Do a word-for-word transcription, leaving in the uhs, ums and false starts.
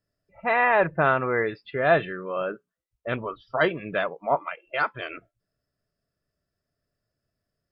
had found where his treasure was, and was frightened at what might happen.